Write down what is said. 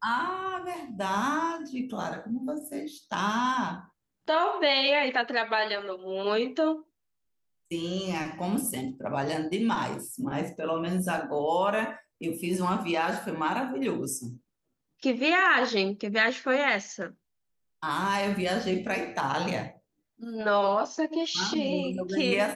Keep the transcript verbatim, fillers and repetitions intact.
Ah, verdade, Clara, como você está? Tô bem, aí tá trabalhando muito. Sim, é como sempre, trabalhando demais, mas pelo menos agora eu fiz uma viagem, foi maravilhoso. Que viagem? Que viagem foi essa? Ah, eu viajei para a Itália. Nossa, que Amiga, eu ganhei chique.